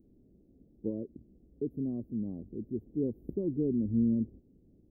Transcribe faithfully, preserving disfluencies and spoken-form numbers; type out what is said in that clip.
but it's an awesome knife. It just feels so good in the hand.